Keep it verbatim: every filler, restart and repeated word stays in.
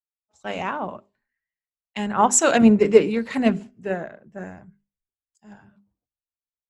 play out. And also, I mean, the the you're kind of the the, uh